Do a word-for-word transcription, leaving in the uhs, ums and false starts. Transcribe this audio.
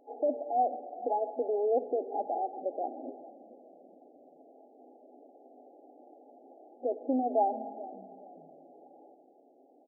put out tries to be lifted up off the ground. Get two more breaths.